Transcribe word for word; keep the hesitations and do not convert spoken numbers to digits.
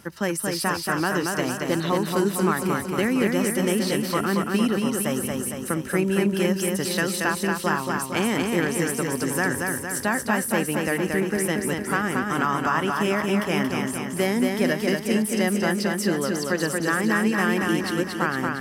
Replace the shop for Mother's Day, then Whole Foods Market. They're your destination for unbeatable savings. From premium gifts to show-stopping flowers and irresistible desserts. Start by saving thirty-three percent with Prime on all body care and candles. Then get a fifteen stem bunch of tulips for just nine ninety-nine each with Prime.